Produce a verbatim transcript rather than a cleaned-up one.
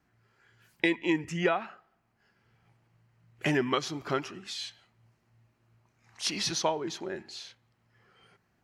in India and in Muslim countries, Jesus always wins.